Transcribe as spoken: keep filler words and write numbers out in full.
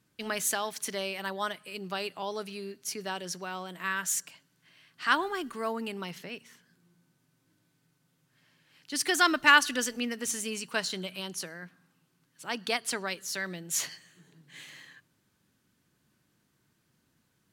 myself today, and I want to invite all of you to that as well and ask, how am I growing in my faith? Just because I'm a pastor doesn't mean that this is an easy question to answer. I get to write sermons.